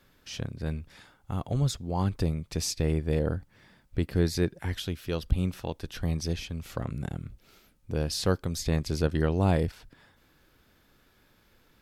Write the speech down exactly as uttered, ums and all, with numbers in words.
and uh, almost wanting to stay there because it actually feels painful to transition from them. The circumstances of your life